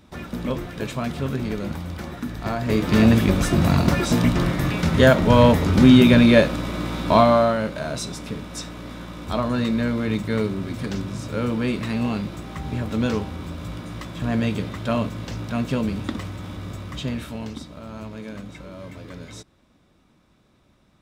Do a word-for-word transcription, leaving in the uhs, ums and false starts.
Oh, they're trying to kill the healer. I hate being the healer sometimes. Yeah, well, we are gonna get our asses kicked. I don't really know where to go because, oh wait, hang on. We have the middle. Can I make it? Don't. Don't kill me. Change forms. Oh my goodness. Oh my goodness.